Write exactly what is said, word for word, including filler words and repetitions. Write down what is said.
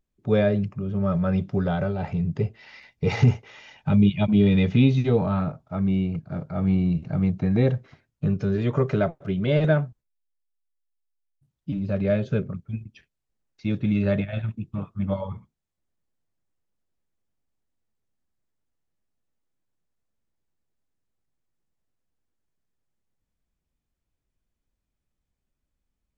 pueda incluso ma- manipular a la gente eh, a mi, a mi beneficio, a, a mi, a, a mi, a mi entender. Entonces yo creo que la primera utilizaría eso de pronto mucho. Sí, utilizaría eso mucho a mi favor.